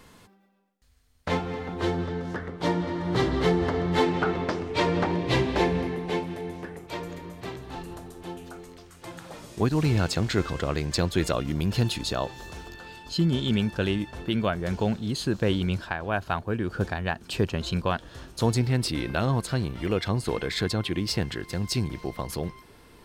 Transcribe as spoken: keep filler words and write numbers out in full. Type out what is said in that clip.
维多利亚强制口罩令将最早于明天取消。悉尼一名隔离宾馆员工疑似被一名海外返回旅客感染，确诊新冠。从今天起，南澳餐饮娱乐场所的社交距离限制将进一步放松。